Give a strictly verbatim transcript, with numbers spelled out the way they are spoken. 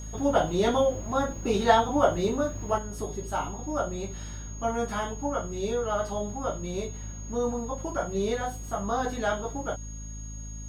พูดแบบนี้เมื่อเมื่อปีที่แล้วก็พูดแบบนี้เมื่อวันศุกร์สิบสามก็พูดแบบนี้วันวาเลนไทน์มึงพูดแบบนี้ลอยกระทงพูดแบบนี้มือมึงก็พูดแบบนี้แล้วซัมเมอร์ที่แล้วมึงก็พูดแบบ